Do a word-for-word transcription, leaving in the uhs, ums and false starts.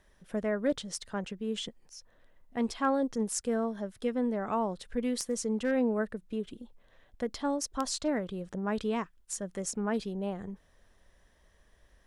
for their richest contributions, and talent and skill have given their all to produce this enduring work of beauty that tells posterity of the mighty acts of this mighty man.